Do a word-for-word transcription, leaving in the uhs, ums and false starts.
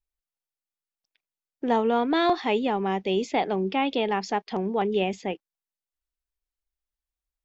流浪貓喺油麻地石龍街嘅垃圾桶搵野食